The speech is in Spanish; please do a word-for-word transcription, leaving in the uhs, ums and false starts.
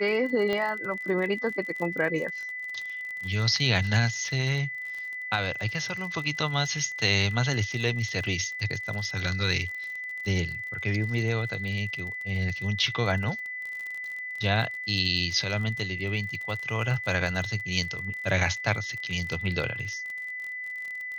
¿qué sería lo primerito que te comprarías? Yo si ganase... A ver, hay que hacerlo un poquito más, este, más al estilo de míster Beast, ya que estamos hablando de, de él. Porque vi un video también que, en el que un chico ganó, ya, y solamente le dio veinticuatro horas para ganarse quinientos mil, para gastarse quinientos mil dólares.